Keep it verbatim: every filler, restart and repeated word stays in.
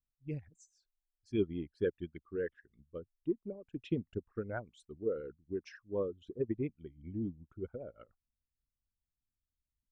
Yes, Sylvie accepted the correction, but did not attempt to pronounce the word, which was evidently new to her.